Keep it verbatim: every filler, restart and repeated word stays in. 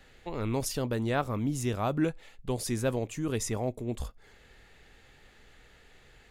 Un ancien bagnard, un misérable, dans ses aventures et ses rencontres.